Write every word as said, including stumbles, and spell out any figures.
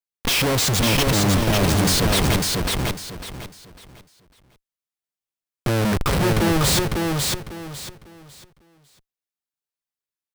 just as much time as the six one six one six one six one six one. And the Clippers